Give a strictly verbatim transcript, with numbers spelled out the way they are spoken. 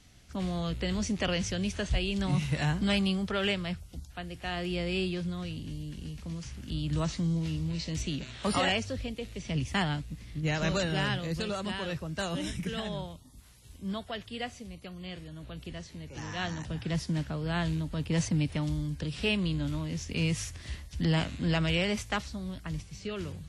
como tenemos intervencionistas ahí, no yeah. no hay ningún problema, es pan de cada día de ellos, ¿no? Y, y, como, y lo hacen muy muy sencillo. O sea, ahora, esto es gente especializada. Ya, so, bueno, claro, eso pues, lo damos claro, por descontado. Por ejemplo, claro. no cualquiera se mete a un nervio, no cualquiera hace una epidural, claro. no cualquiera hace una caudal, no cualquiera se mete a un trigémino, ¿no? Es, es la, la mayoría del staff son anestesiólogos.